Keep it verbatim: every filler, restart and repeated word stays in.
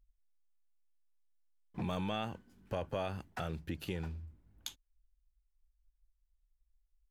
Mama, Papa, and Pikin.